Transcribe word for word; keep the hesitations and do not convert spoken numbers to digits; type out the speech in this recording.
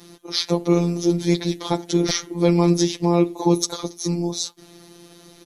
Stoppeln sind wirklich praktisch, wenn man sich mal kurz kratzen muss.